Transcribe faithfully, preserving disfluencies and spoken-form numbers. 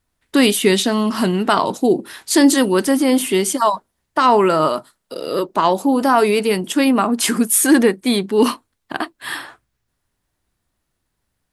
对学生很保护，甚至我这间学校到了呃保护到有一点吹毛求疵的地步。